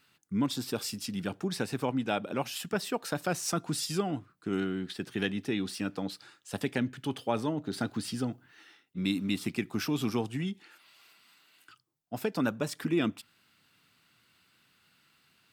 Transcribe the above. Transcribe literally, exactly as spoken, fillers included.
Manchester City-Liverpool, c'est assez formidable. Alors, je ne suis pas sûr que ça fasse cinq ou six ans que cette rivalité est aussi intense. Ça fait quand même plutôt trois ans que cinq ou six ans. Mais, mais c'est quelque chose aujourd'hui... En fait, on a basculé un petit